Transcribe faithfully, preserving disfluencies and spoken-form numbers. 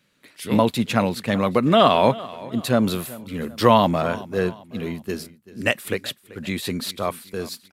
Sure. Multi-channels came along. But now, in terms of, you know, drama, there, you know, there's Netflix producing stuff, there's